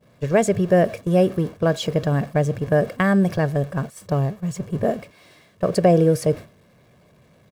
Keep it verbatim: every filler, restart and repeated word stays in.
the recipe book, the eight-week blood sugar diet recipe book, and the Clever Guts diet recipe book. Doctor Bailey also